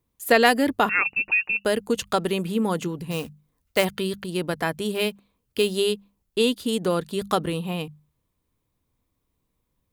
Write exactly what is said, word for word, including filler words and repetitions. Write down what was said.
सलागर पहाड़ पर कुछ कब्रें भी मौजूद हैं। तहक़ीक़ ये बताती है कि ये एक ही दौर की कब्रें हैं।